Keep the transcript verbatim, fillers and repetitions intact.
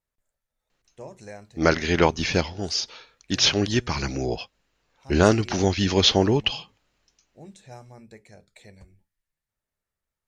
Malgré leurs différences, ils sont liés par l'amour, l'un ne pouvant vivre sans l'autre.